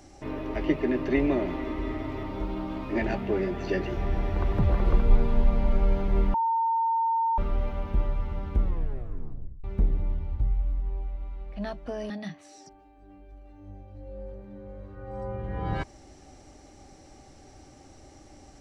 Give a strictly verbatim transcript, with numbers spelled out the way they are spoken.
Aki kena terima dengan apa yang terjadi. Kenapa Anas?